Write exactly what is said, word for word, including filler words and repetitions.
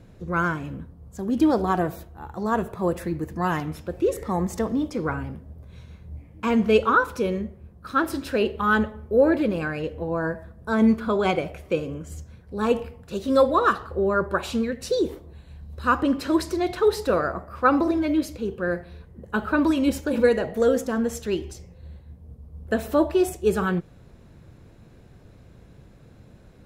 rhyme. So we do a lot of, a lot of poetry with rhymes, but these poems don't need to rhyme. And they often concentrate on ordinary or unpoetic things, like taking a walk or brushing your teeth, popping toast in a toaster, or crumbling the newspaper, a crumbly newspaper that blows down the street. The focus is on